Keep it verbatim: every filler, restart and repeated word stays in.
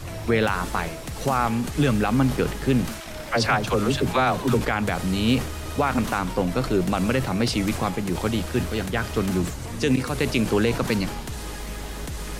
เวลาไปความเหลื่อมล้ำมันเกิดขึ้นประชาชนรู้สึกว่าอุดมการณ์แบบนี้ว่ากันตามตรงก็คือมันไม่ได้ทำให้ชีวิตความเป็นอยู่เขาดีขึ้นเขายังยากจนอยู่ซึ่งนี่ข้อเท็จจริงตัวเลขก็เป็นอย่าง